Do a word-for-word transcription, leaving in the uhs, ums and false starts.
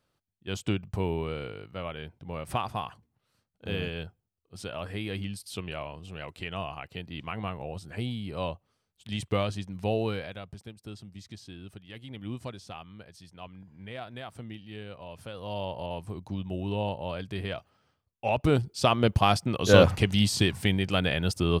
Jeg stødte på, øh, hvad var det? Det må være farfar. Mm. Øh, og, så, og hey og hilst, som jeg, som jeg jo kender og har kendt i mange, mange år. Sådan, hey, og lige spørge og sige sådan, hvor øh, er der et bestemt sted, som vi skal sidde? Fordi jeg gik nemlig ud fra det samme, at sige sådan, om nær, nær familie og fader og gudmoder og alt det her. Oppe sammen med præsten, og så ja. kan vi se, finde et eller andet andet sted.